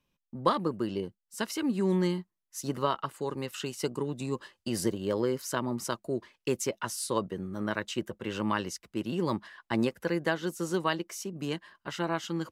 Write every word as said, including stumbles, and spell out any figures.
Бабы были совсем юные, с едва оформившейся грудью, и зрелые в самом соку. Эти особенно нарочито прижимались к перилам, а некоторые даже зазывали к себе ошарашенных